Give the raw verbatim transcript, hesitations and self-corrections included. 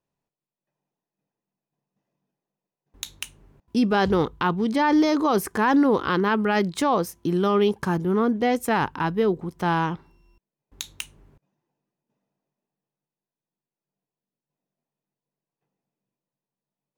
Ìbàdàn, Àbújá, Lagos, Kano, Anambra, Jos, Ìlọrin, Kaduna, Delta, Abẹ́òkúta.